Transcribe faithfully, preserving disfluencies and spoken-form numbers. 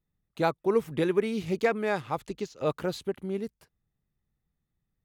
کیٛاہ قَُلُف ڈیلیوری ہیٚکیٛاہ مےٚ ہفتہٕ کِس أخرس پٮ۪ٹھ مٕلِتھ؟